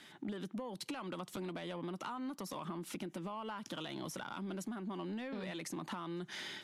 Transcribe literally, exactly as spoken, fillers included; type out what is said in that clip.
blivit bortglömd och var tvungen att börja jobba med något annat och så. Han fick inte vara läkare längre och sådär. Men det som har hänt med honom nu mm. är liksom att han